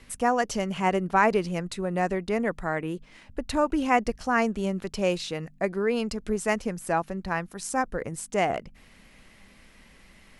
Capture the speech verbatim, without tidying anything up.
Skeleton had invited him to another dinner party, but Toby had declined the invitation, agreeing to present himself in time for supper instead.